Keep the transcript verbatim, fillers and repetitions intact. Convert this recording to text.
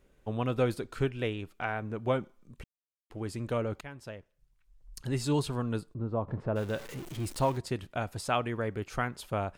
And one of those that could leave and that won't play is N'Golo Kante. And this is also from Nazar Kinsella that he's targeted uh, for Saudi Arabia transfer